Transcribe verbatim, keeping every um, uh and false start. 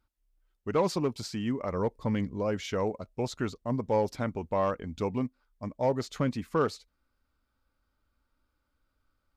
We'd also love to see you at our upcoming live show at Buskers on the Ball Temple Bar in Dublin on August twenty-first.